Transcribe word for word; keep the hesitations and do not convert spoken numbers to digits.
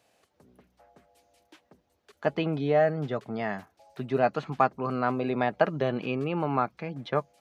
Ketinggian joknya tujuh ratus empat puluh enam milimeter dan ini memakai jok